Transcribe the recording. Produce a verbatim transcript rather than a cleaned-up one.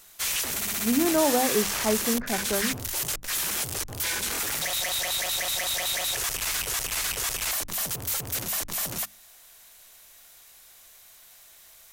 Do you know where is Tai Seng Crescent?